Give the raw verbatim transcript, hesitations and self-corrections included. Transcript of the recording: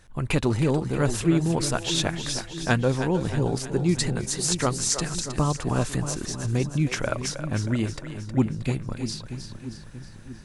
On Kettle Hill, there are three more such shacks, and over all the hills, the new tenants have strung stout barbed wire fences and made new trails and reared wooden gateways.